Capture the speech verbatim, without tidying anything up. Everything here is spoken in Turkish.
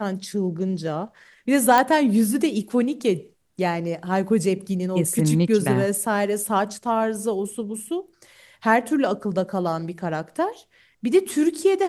çılgınca. Bir de zaten yüzü de ikonik ya, yani Hayko Cepkin'in o küçük gözü Kesinlikle. vesaire, saç tarzı, osu busu her türlü akılda kalan bir karakter. Bir de Türkiye'de